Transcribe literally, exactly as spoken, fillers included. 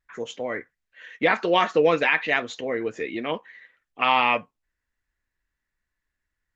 actual story. You have to watch the ones that actually have a story with it, you know? Uh,